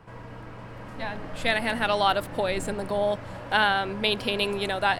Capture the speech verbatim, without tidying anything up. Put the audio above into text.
Yeah, Shanahan had a lot of poise in the goal, um, maintaining, you know, that